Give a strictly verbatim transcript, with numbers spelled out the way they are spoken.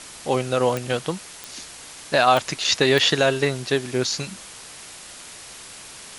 oyunları oynuyordum. Ve artık işte yaş ilerleyince biliyorsun